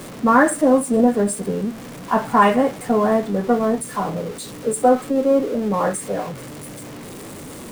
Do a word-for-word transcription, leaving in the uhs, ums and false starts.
Mars Hills University, a private co-ed liberal arts college, is located in Mars Hill.